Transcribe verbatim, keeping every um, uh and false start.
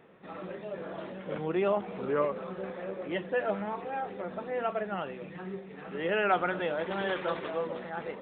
Se murió. Murió. Y este, no, pues pasa que la pared no lo digo. Yo dije la pared, es que me dio el tonto, todo así.